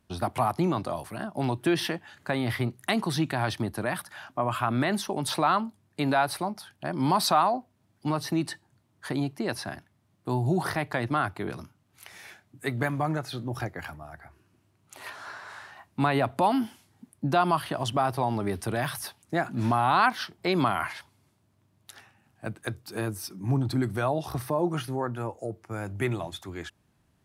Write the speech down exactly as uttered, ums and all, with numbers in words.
Dus daar praat niemand over. Hè? Ondertussen kan je in geen enkel ziekenhuis meer terecht. Maar we gaan mensen ontslaan in Duitsland, hè, massaal, omdat ze niet geïnjecteerd zijn. Hoe gek kan je het maken, Willem? Ik ben bang dat ze het nog gekker gaan maken. Maar Japan, daar mag je als buitenlander weer terecht. Ja. Maar, één maar. Het, het, het moet natuurlijk wel gefocust worden op het binnenlands toerisme.